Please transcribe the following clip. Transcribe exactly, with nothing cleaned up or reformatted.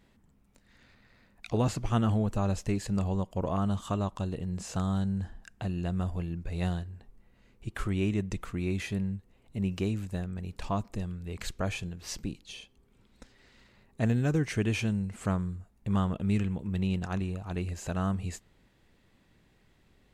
Allah subhanahu wa ta'ala states in the Holy Quran, خَلَقَ الْإِنسَانَ أَلَّمَهُ الْبَيَانِ. He created the creation and He gave them and He taught them the expression of speech. And in another tradition from Imam Amir al-Mu'mineen Ali alayhi salam, he